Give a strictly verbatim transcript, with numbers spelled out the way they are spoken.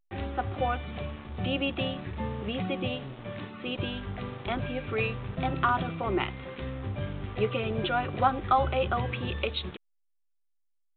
supports D V D, V C D, C D, M P three, and other formats. You can enjoy ten eighty p H D